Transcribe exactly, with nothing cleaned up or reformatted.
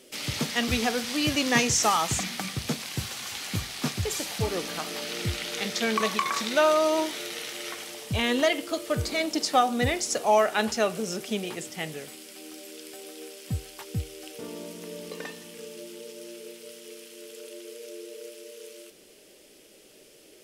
And we have a really nice sauce. Just a quarter cup. And turn the heat to low. And let it cook for ten to twelve minutes or until the zucchini is tender.